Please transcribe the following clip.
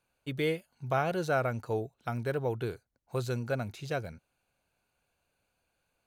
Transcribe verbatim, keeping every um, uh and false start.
नैबे बा रोजा रांखौ लांदेरबावदो हजों गोनांथि जागोन।